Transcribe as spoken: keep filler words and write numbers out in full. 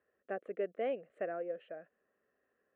"That's a good thing," said Alyosha.